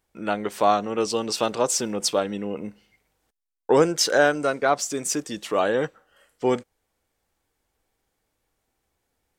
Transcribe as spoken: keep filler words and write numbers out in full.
lang gefahren oder so und das waren trotzdem nur zwei Minuten. Und ähm, dann gab's den City Trial, wo